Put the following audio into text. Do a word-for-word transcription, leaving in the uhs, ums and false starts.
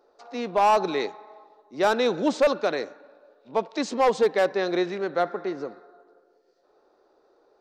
बाग ले यानी गुस्ल करे, बपतिस्मा उसे कहते हैं अंग्रेजी में बैप्टिज्म।